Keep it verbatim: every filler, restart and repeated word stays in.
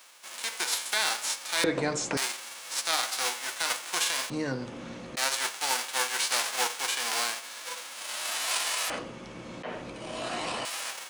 keep this fence tight against the stock, so you're kind of pushing in as you're pulling toward yourself or pushing away.